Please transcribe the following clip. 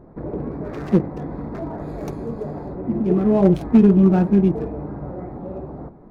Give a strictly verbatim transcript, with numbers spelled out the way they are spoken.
Chiamerò auspiro con la verità.